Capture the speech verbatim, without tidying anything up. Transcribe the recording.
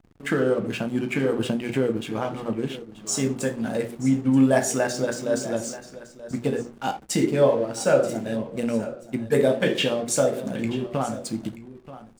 très rubbish and you do très rubbish and you're très rubbish, you have no rubbish. Same thing, if we do less, less, less, less, less, we can uh, take care of ourselves and then, you know, the bigger picture of self and the whole planet, we can